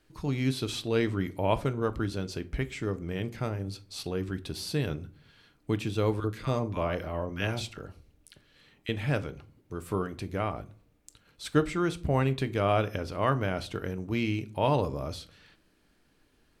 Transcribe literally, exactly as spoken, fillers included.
biblical use of slavery often represents a picture of mankind's slavery to sin, which is overcome by our Master in heaven, referring to God. Scripture is pointing to God as our Master, and we, all of us,